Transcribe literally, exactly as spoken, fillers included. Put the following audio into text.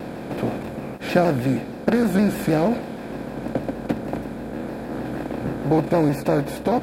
chave presencial, botão Start Stop,